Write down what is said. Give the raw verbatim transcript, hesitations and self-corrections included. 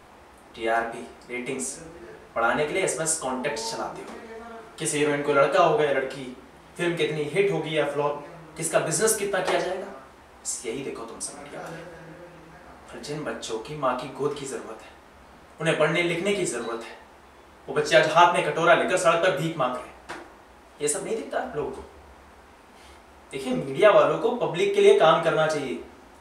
TRP ratings बढ़ाने के लिए एसएमएस कॉन्टेक्ट चलाते हो, किस हीरोइन को लड़का होगा या लड़की, फिल्म कितनी हिट होगी या फ्लॉप, किसका बिजनेस कितना किया जाएगा, बस यही देखो तुम सब मीडिया वाले। पर जिन बच्चों की माँ की गोद की जरूरत है, उन्हें पढ़ने लिखने की जरूरत है, वो बच्चे आज हाथ में कटोरा लेकर सड़क पर भीख मांग रहे हैं, ये सब नहीं दिखता आप लोगों को? देखिए मीडिया वालों को पब्लिक के लिए काम करना चाहिए,